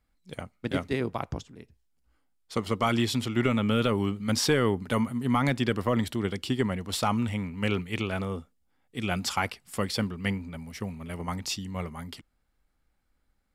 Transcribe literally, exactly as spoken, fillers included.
Ja, Men det, ja. det er jo bare et postulat. Så, så bare lige sådan, så lytterne med derude. Man ser jo, der, i mange af de der befolkningsstudier, der kigger man jo på sammenhængen mellem et eller andet, et eller andet træk, for eksempel mængden af motion, man laver mange timer eller mange kilo.